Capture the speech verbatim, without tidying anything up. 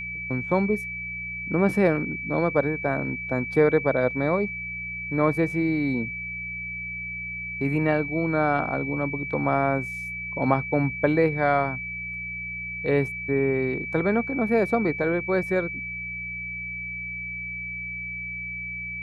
con zombies. No me sé, no me parece tan, tan chévere para verme hoy. No sé si, si tiene alguna, alguna un poquito más, o más compleja. Este, tal vez no que no sea de zombies, tal vez puede ser